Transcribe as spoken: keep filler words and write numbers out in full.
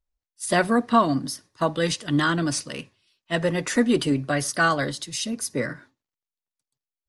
Several poems, published anonymously, have been attributed by scholars to Shakespeare.